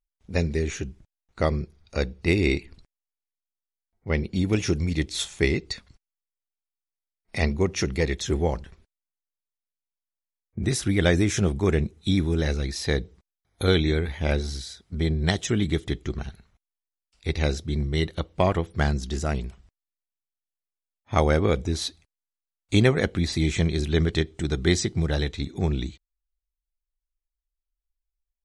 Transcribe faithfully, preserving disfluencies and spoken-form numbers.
then there should come a day when evil should meet its fate and good should get its reward. This realization of good and evil, as I said earlier, has been naturally gifted to man. It has been made a part of man's design. However, this inner appreciation is limited to the basic morality only.